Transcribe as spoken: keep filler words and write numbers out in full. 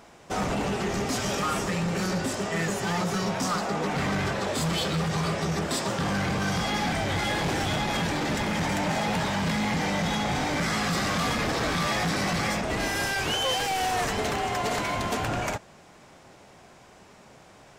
My finger is also hot.